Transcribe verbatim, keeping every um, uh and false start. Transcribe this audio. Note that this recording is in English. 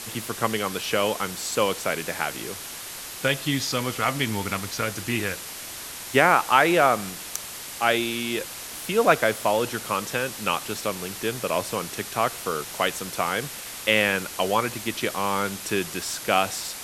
Thank you for coming on the show. I'm so excited to have you. Thank you so much for having me, Morgan. I'm excited to be here. Yeah, I um, I feel like I've followed your content, not just on LinkedIn, but also on TikTok for quite some time. And I wanted to get you on to discuss